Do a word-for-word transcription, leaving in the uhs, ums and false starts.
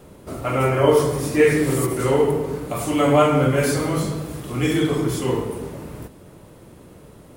ανανεώσει τη σχέση με τον Θεό, αφού λαμβάνουμε μέσα μας τον ίδιο τον Χριστό.